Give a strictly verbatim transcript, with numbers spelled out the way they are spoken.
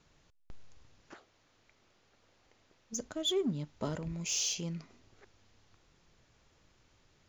закажи мне пару мужчин